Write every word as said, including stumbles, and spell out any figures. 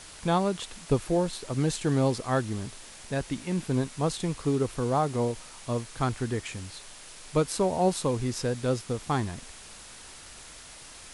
acknowledged the force of Mister Mill's argument that the infinite must include a farrago of contradictions. But so also, he said, does the finite.